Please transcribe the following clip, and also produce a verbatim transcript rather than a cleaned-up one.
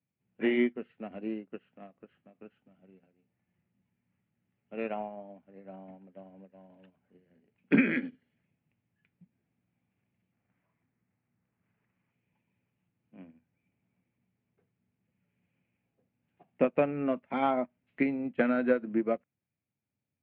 हरे कृष्ण हरे कृष्ण कृष्ण कृष्ण हरे हरे, हरे राम हरे राम राम राम हरे हरे। ततन्नथा किंचन जद विभक्त